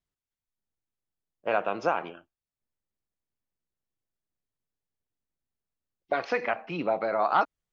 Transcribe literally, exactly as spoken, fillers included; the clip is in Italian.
È la Tanzania. Ma sei cattiva però.